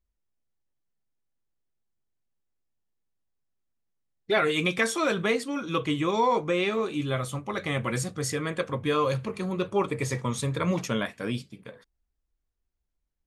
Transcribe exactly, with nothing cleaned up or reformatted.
Claro, y en el caso del béisbol, lo que yo veo y la razón por la que me parece especialmente apropiado es porque es un deporte que se concentra mucho en la estadística.